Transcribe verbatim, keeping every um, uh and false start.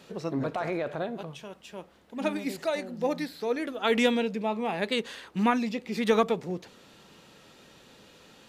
बता के गया था ना। अच्छा अच्छा, तो मतलब इसका एक बहुत ही सॉलिड आइडिया मेरे दिमाग में आया कि मान लीजिए किसी जगह पे भूत,